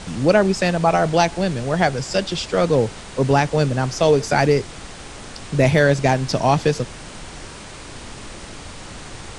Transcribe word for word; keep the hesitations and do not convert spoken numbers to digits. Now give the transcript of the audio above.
what are we saying about our black women? We're having such a struggle with black women. I'm so excited that Harris got into office.